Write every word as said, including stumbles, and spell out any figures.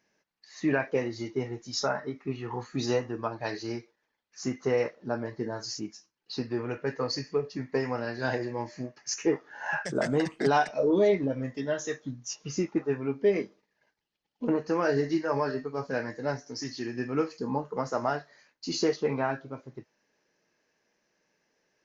sur laquelle j'étais réticent et que je refusais de m'engager, c'était la maintenance du site. Je développais ton site web, tu me payes mon argent et je m'en fous parce que la, la, ouais, la maintenance c'est plus difficile que développer. Honnêtement, j'ai dit non, moi je ne peux pas faire la maintenance. Ton site, je le développe, je te montre comment ça marche. Tu cherches un gars qui va faire tes